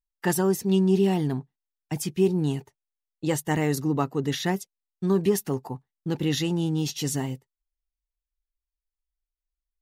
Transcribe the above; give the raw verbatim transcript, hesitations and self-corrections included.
казалось мне нереальным, а теперь нет. Я стараюсь глубоко дышать, но без толку, напряжение не исчезает.